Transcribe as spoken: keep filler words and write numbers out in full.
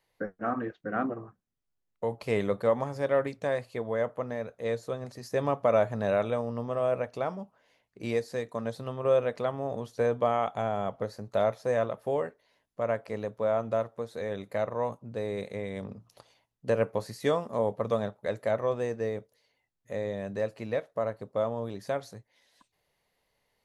Esperando y esperando, hermano. Ok, lo que vamos a hacer ahorita es que voy a poner eso en el sistema para generarle un número de reclamo y ese, con ese número de reclamo usted va a presentarse a la Ford para que le puedan dar pues el carro de, em, de reposición o perdón, el, el carro de, de, eh, de alquiler para que pueda movilizarse.